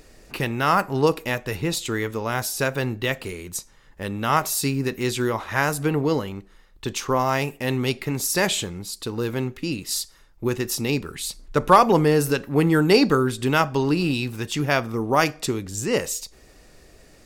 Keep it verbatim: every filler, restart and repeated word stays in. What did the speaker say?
cannot look at the history of the last seven decades and not see that Israel has been willing to try and make concessions to live in peace with its neighbors. The problem is that when your neighbors do not believe that you have the right to exist,